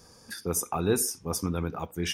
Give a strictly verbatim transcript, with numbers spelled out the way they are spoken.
Das alles, was man damit abwischt